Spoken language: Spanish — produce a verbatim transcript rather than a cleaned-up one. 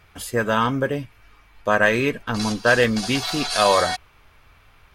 Demasiada hambre para ir a montar en bici ahora.